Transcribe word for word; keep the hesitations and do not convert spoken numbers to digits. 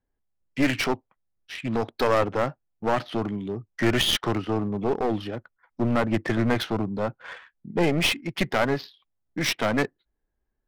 birçok noktalarda ward zorunluluğu, görüş skoru zorunluluğu olacak. Bunlar getirilmek zorunda. Neymiş? İki tane, üç tane